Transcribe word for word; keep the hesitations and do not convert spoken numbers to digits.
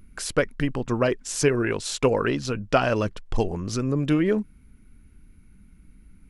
expect people to write serial stories or dialect poems in them, do you?